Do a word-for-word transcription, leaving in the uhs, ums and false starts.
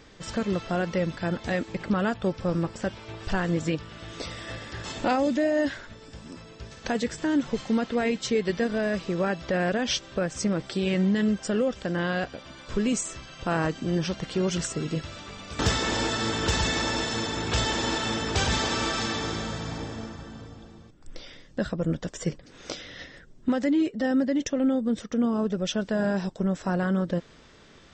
اسکر لپاره د امکان اکمالاتو په مقصد پرانیزي. او د تاجکستان حکومت وایي چې دغه هیواد د رشت په سیمه کې نن څلور تنه پولیس په نښته کې وژل شوي دي. د خبرونو تفصیل. مدني د مدني ټولنو بنسټونو او د بشر د حقوقو فعالانو د